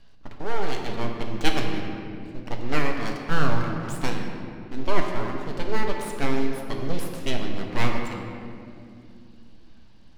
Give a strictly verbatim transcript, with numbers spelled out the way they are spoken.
Glory had not been given him, he could not at all help seeing, and therefore he did not experience the least feeling of gratitude.